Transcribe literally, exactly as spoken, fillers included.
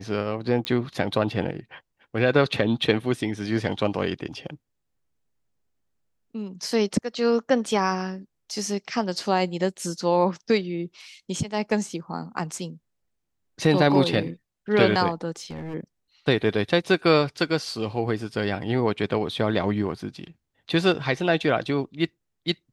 是啊，我现在就想赚钱而已，我现在都全全副心思就想赚多一点钱。嗯，所以这个就更加就是看得出来你的执着，对于你现在更喜欢安静现多在目前，过于对对对热闹的节日。对对对，在这个这个时候会是这样，因为我觉得我需要疗愈我自己，就是还是那句啦，就一一